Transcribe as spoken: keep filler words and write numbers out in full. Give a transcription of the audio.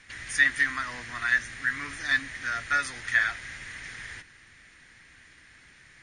Same thing with my old one. I had removed the bezel cap.